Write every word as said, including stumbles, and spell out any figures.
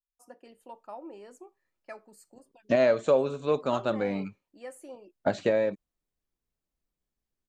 daquele flocão mesmo, que é o cuscuz. Pra mim, É, eu só uso flocão também. também. E assim, Acho que é.